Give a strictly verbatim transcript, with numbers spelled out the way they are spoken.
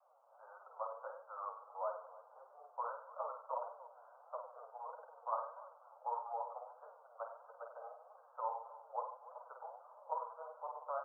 This is one sector of life using forest electronics, some simple advice or more complicated mechanisms to show what's possible or even prototype